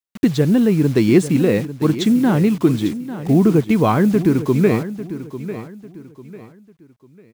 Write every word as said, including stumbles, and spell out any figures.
ஜன்னல்ல இருந்த ஏசில ஒரு சின்ன அணில் குஞ்சு கூடு கட்டி வாழ்ந்துட்டு இருக்கும்னு